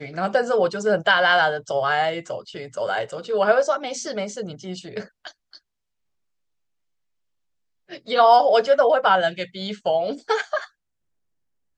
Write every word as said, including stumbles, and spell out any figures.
然后但是我就是很大啦啦的走来走去，走来走去，我还会说没事没事，你继续。有，我觉得我会把人给逼疯。